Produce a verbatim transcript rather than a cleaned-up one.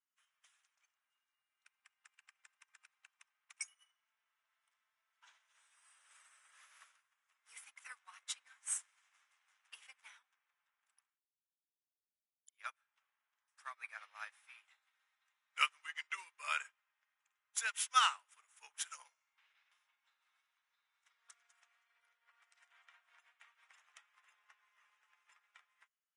You think they're watching us? Even now? Yup. Probably got a live feed. Nothing we can do about it. Except smile for the folks at home.